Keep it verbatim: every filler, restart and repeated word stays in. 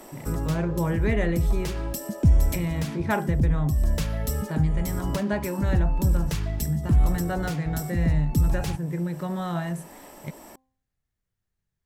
poder volver a elegir, eh, fijarte, pero también teniendo en cuenta que uno de los puntos que me estás comentando que no te, no te hace sentir muy cómodo es